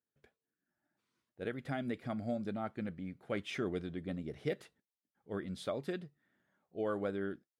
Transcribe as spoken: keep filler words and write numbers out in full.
That every time they come home, they're not going to be quite sure whether they're going to get hit or insulted, or whether